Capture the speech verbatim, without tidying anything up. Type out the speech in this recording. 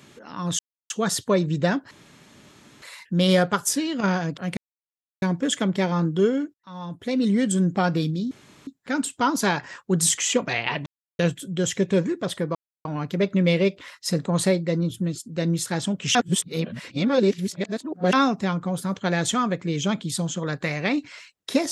en soi, c'est pas évident. Mais euh, partir un, un campus comme quarante-deux en plein milieu d'une pandémie, quand tu penses à, aux discussions, ben, à, de, de ce que tu as vu, parce que bon, à Québec numérique, c'est le conseil d'administration qui change. Tu es en constante relation avec les gens qui sont sur le terrain. Qu'est-ce